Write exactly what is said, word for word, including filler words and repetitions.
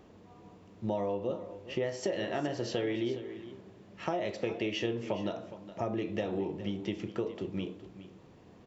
Moreover, she has set an unnecessarily high expectation from the public that would be difficult to meet.